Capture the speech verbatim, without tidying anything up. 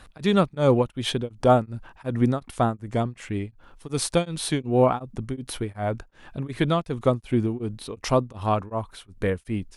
I do not know what we should have done had we not found the gum tree, for the stones soon wore out the boots we had, and we could not have gone through the woods or trod the hard rocks with bare feet.